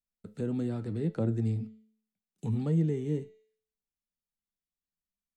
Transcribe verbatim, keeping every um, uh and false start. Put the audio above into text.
பெருமையாகவே கருதினேன். உண்மையிலேயே